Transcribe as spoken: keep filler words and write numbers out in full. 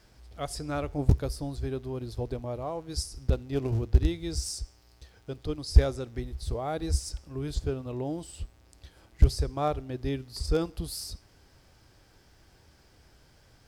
Assinaram a convocação os vereadores Valdemar Alves, Danilo Rodrigues, Antônio César Benito Soares, Luiz Fernando Alonso, Josemar Medeiros dos Santos,